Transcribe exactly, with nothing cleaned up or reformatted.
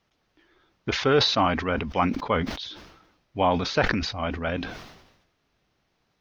The first side read a blank quote, while the second side read: